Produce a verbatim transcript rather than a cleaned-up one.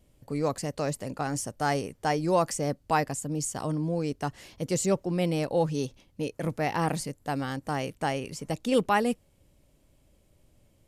kun juoksee toisten kanssa tai, tai juoksee paikassa, missä on muita. Että jos joku menee ohi, niin rupeaa ärsyttämään tai, tai sitä kilpailee